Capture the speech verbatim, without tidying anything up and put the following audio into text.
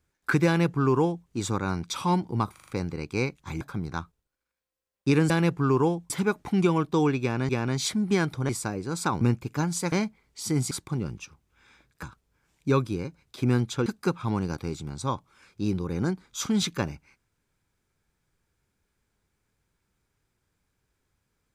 그대 안의 블루로 이소라는 처음 음악 팬들에게 알력합니다. 이른 안의 블루로 새벽 풍경을 떠올리게 하는, 하는 신비한 톤의 사이즈 사운드, 로맨틱한 섹의 신식스폰 연주. 그러니까 여기에 김현철 특급 하모니가 더해지면서 이 노래는 순식간에